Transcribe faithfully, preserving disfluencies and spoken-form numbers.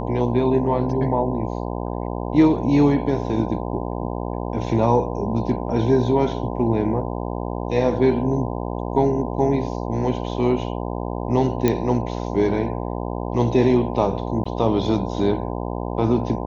a opinião dele e não há nenhum mal nisso. E eu, e eu aí pensei, do tipo, afinal, do tipo, às vezes eu acho que o problema tem a ver muito com, com isso, com as pessoas não, ter, não perceberem, não terem o tato, como tu estavas a dizer, para do tipo,